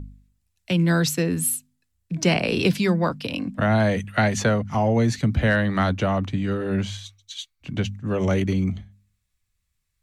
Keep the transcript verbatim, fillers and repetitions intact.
a nurse's day if you're working. Right, right. So always comparing my job to yours, just, just relating